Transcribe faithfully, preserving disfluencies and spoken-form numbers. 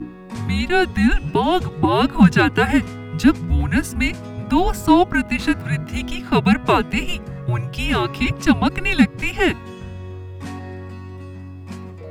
मेरा दिल बाग बाग हो जाता है जब बोनस में दो सौ प्रतिशत वृद्धि की खबर पाते ही उनकी आंखें चमकने लगती हैं।